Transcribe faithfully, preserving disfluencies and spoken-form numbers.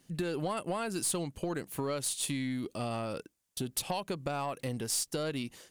do, why why is it so important for us to uh, to talk about and to study